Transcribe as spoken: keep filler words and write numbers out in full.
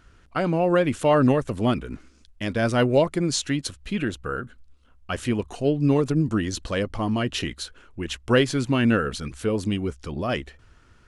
I am already far north of London, and as I walk in the streets of Petersburg, I feel a cold northern breeze play upon my cheeks, which braces my nerves and fills me with delight.